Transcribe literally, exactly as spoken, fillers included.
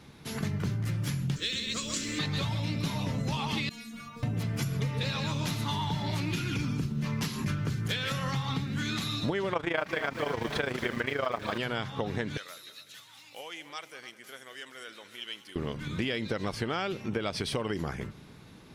Muy buenos días, tengan todos ustedes y bienvenidos a las mañanas con Gente Radio. Hoy, martes veintitrés de noviembre del dos mil veintiuno, Día Internacional del Asesor de Imagen.